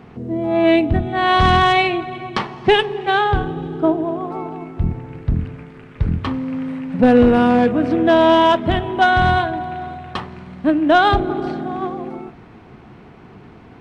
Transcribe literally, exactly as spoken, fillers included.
Think the light cannot go on. The light was nothing but an open